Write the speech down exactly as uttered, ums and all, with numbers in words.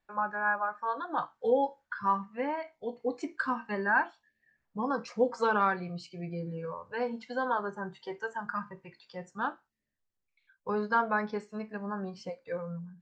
maddeler var falan ama o kahve, o o tip kahveler bana çok zararlıymış gibi geliyor ve hiçbir zaman zaten tüket zaten kahve pek tüketmem. O yüzden ben kesinlikle buna milkshake diyorum.